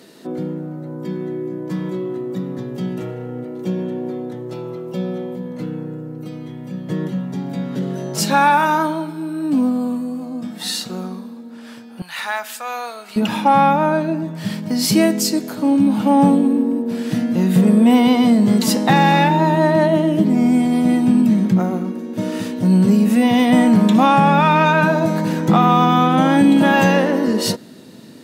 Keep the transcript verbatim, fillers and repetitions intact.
Time moves slow when half of your heart is yet to come home. Every minute's adding up and leaving a mark on us.